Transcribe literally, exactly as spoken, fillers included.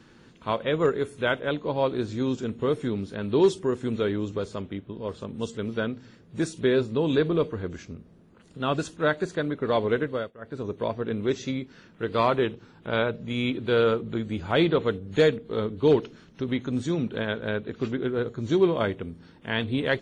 However, if that alcohol is used in perfumes, and those perfumes are used by some people or some Muslims, then this bears no label of prohibition. Now, this practice can be corroborated by a practice of the Prophet in which he regarded uh, the, the, the, the hide of a dead uh, goat to be consumed. Uh, uh, it could be a consumable item, and he actually